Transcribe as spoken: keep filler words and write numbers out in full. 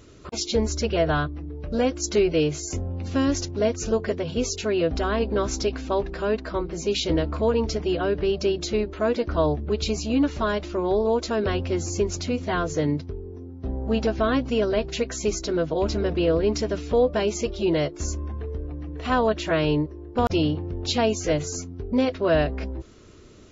questions together. Let's do this. First, let's look at the history of diagnostic fault code composition according to the O B D two protocol, which is unified for all automakers since two thousand. We divide the electric system of automobile into the four basic units: powertrain, body, chassis, network.